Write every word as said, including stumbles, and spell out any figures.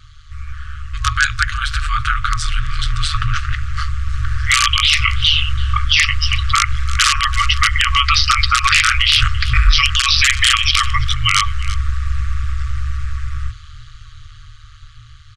Também ataque com este fator, o caso de nós não estamos ja, das stimmt. Das stimmt total. Aber gut, bei mir wird es dann sehr wahrscheinlich so aussehen wie auf der Kontur.